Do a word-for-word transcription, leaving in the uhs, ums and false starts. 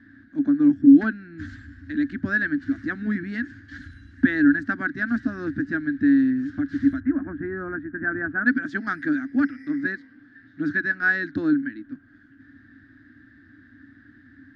o cuando lo jugó en el equipo de Elements lo hacía muy bien, pero en esta partida no ha estado especialmente participativo. Ha conseguido la asistencia de Brilla Sangre, pero ha sido un ganqueo de A cuatro, entonces no es que tenga él todo el mérito.